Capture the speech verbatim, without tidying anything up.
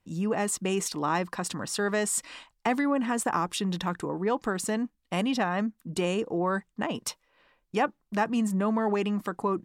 U S-based live customer service. Everyone has the option to talk to a real person anytime, day or night. Yep, that means no more waiting for, quote,